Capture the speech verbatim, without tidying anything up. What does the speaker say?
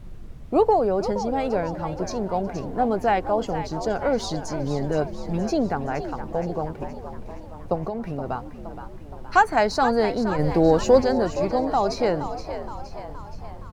如果由陈其迈一个人扛不尽公平，那么在高雄执政二十几年的民进党来扛，公不公平？懂公平了吧？他才上任一年多，说真的，鞠躬道歉。